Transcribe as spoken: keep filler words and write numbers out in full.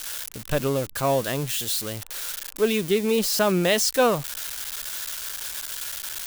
The peddler called anxiously. "Will you give me some mescal?"